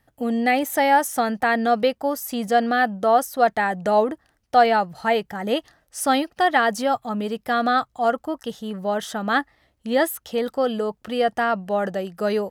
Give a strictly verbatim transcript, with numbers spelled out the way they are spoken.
उन्नाइस सय सन्तानब्बेको सिजनमा दसवटा दौड तय भएकाले संयुक्त राज्य अमेरिकामा अर्को केही वर्षमा यस खेलको लोकप्रियता बढ्दै गयो।